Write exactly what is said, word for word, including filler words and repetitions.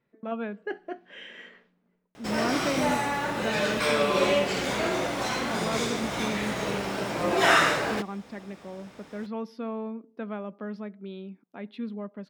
Love it. One thing that I really a lot of the machines is non-technical, but there's also developers like me. I choose WordPress